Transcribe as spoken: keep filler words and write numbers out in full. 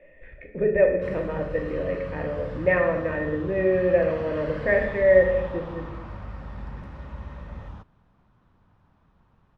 that would come up and be like, I don't, now I'm not in the mood, I don't want all the pressure, this is